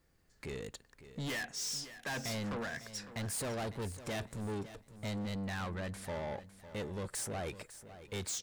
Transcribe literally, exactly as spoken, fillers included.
good. good. Yes, that's and, correct. And so, like, with Deathloop and then now Redfall, it looks like it's